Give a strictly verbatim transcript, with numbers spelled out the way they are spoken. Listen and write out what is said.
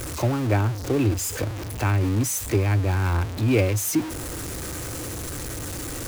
com H, Toliska. Thaís, T H A I S,